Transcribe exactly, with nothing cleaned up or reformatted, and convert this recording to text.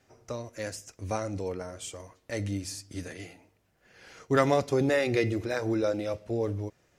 ezt vándorlása egész idején. Uram, add, hogy ne engedjük lehullani a porból,